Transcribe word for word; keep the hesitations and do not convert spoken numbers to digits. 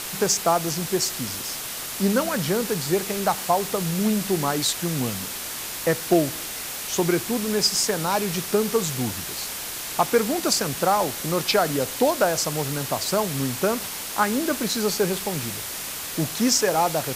testadas em pesquisas. E não adianta dizer que ainda falta muito mais que um ano. É pouco, sobretudo nesse cenário de tantas dúvidas. A pergunta central que nortearia toda essa movimentação, no entanto, ainda precisa ser respondida. O que será da reforma?